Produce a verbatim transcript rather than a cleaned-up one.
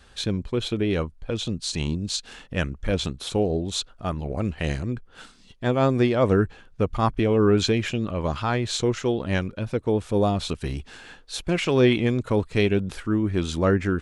simplicity of peasant scenes and peasant souls on the one hand, and on the other, the popularization of a high social and ethical philosophy, specially inculcated through his larger